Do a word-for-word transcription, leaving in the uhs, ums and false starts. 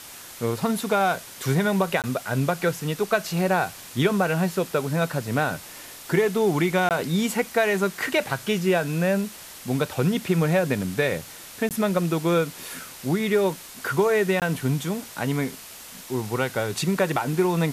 어, 선수가 두세 명밖에 안, 안 바뀌었으니 똑같이 해라 이런 말은 할 수 없다고 생각하지만 그래도 우리가 이 색깔에서 크게 바뀌지 않는 뭔가 덧입힘을 해야 되는데 클린스만 감독은 오히려 그거에 대한 존중? 아니면 뭐랄까요? 지금까지 만들어오는